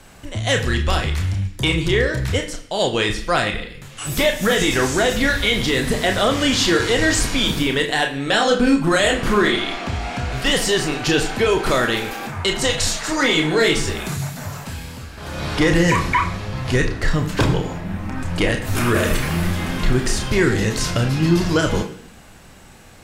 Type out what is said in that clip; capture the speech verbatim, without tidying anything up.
in every bite. In here, it's always Friday. Get ready to rev your engines and unleash your inner speed demon at Malibu Grand Prix. This isn't just go-karting, it's extreme racing. Get in, get comfortable, get ready to experience a new level